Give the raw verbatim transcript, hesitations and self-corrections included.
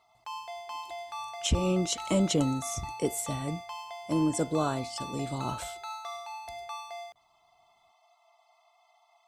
"Change engines," it said, and was obliged to leave off.